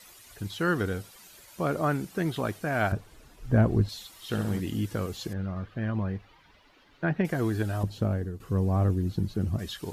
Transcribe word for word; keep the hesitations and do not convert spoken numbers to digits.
conservative. But on things like that, that was certainly the ethos in our family. I think I was an outsider for a lot of reasons in high school.